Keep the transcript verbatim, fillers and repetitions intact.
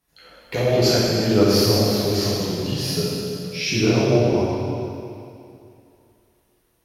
quarante-cinq mille cent soixante-dix Schiller-Mauroy